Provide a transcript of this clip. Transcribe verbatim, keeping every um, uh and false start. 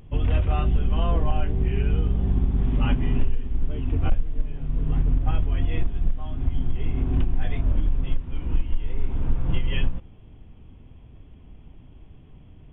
Oh, that boss is all right, yeah. La vie, pas moyen de s'ennuyer avec tous ces ouvriers qui viennent.